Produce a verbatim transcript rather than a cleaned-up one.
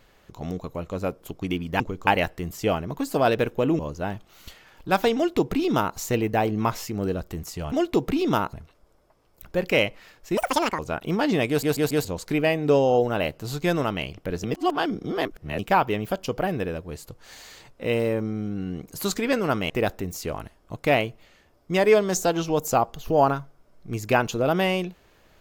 comunque qualcosa su cui devi dare attenzione, ma questo vale per qualunque cosa, eh. La fai molto prima se le dai il massimo dell'attenzione, molto prima, perché se io faccio una cosa, immagina che io, io, io, io sto scrivendo una lettera, sto scrivendo una mail, per esempio, ma me, mi capita, mi faccio prendere da questo, ehm, sto scrivendo una mail, attenzione, ok? Mi arriva il messaggio su WhatsApp, suona, mi sgancio dalla mail,